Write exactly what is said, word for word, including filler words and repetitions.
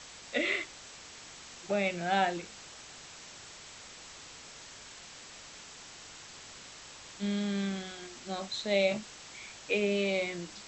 Bueno, dale. Mm, no sé. Eh,